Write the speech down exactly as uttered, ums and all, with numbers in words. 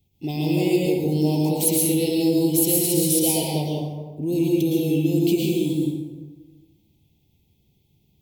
ma nwee okpomọkụ sitere n'ogo Celsius atọ ruo itoolu n'oke ihu.